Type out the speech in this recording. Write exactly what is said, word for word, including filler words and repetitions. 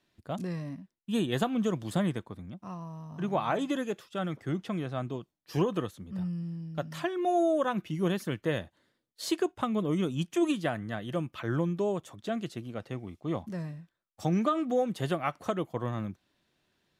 네. 이게 예산 문제로 무산이 됐거든요. 아... 그리고 아이들에게 투자하는 교육청 예산도 줄어들었습니다. 음... 그러니까 탈모랑 비교를 했을 때 시급한 건 오히려 이쪽이지 않냐 이런 반론도 적지 않게 제기가 되고 있고요. 네. 건강보험 재정 악화를 거론하는